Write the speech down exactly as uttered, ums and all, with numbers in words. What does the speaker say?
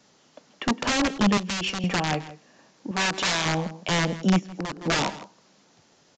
two Pound Innovation Drive, Rochdale and Eastwood Walk.